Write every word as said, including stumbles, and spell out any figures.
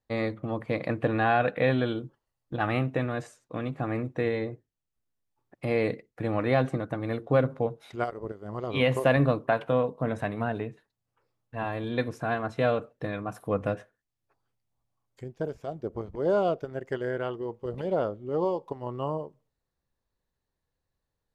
Eh, como que entrenar el, el- la mente no es únicamente eh, primordial, sino también el cuerpo Claro, porque tenemos las y dos estar cosas. en contacto con los animales. A él le gustaba demasiado tener mascotas. Qué interesante. Pues voy a tener que leer algo. Pues mira, luego como no,